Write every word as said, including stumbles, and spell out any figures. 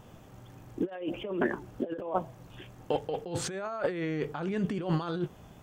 de adicción, ¿verdad? De drogas. O, o, o sea, eh, alguien tiró mal